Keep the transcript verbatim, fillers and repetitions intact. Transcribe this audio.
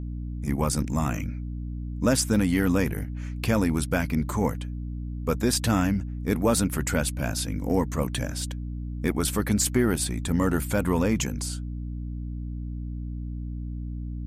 He wasn't lying. Less than a year later, Kelly was back in court. But this time, it wasn't for trespassing or protest. It was for conspiracy to murder federal agents.